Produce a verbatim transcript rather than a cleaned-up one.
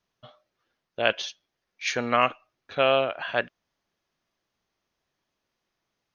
that Chonacca had